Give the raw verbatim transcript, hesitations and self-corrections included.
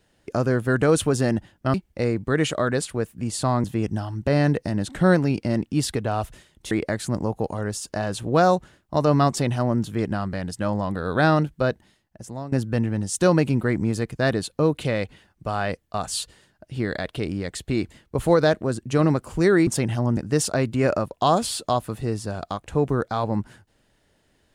The other Verdoes was in a British artist with the Songs Vietnam Band and is currently in Iskadaf, two excellent local artists as well, although Mount Saint Helens Vietnam Band is no longer around, but as long as Benjamin is still making great music, that is okay by us here at K E X P. Before that was Jonah McCleary, Saint Helen, This Idea of Us, off of his uh, October album,